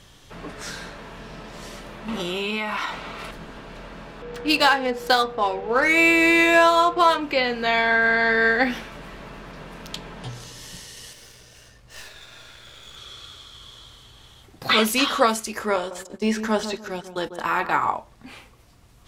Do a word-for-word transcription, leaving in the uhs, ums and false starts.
Yeah. He got himself a real pumpkin there. These crusty crust, these crusty crust lips I got.